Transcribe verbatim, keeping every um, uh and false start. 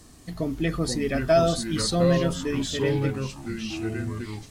Complejos hidratados isómeros de diferente